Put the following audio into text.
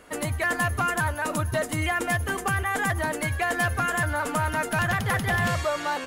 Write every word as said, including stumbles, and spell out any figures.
निकल पारा न उठ जिया में तू बना राजा निकल पारा न मन कर मन